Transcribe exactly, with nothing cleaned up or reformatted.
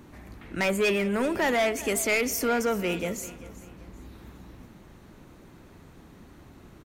mas ele nunca deve esquecer suas ovelhas.